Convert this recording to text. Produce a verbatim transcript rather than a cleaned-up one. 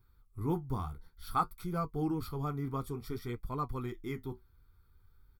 রোববার সাতক্ষীরা পৌরসভা নির্বাচন শেষে ফলাফলে এ তথ্য